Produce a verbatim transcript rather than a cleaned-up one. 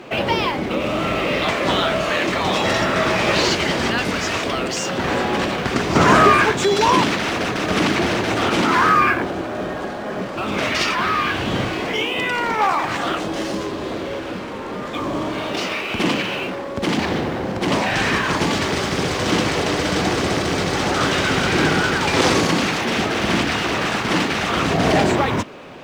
Hey, man! Up five, man, call. Shit, that was close. That's what you want!